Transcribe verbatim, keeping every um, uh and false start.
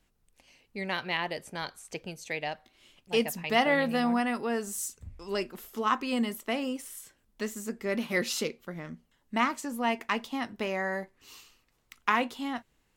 You're not mad it's not sticking straight up? Like it's better than when it was, like, floppy in his face. This is a good hair shape for him. Max is like, I can't bear... I can't